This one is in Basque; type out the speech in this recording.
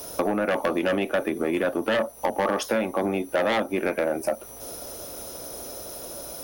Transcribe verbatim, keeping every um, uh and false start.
Eguneroko dinamikatik begiratuta, oporrostea inkognita da Agirrerentzat.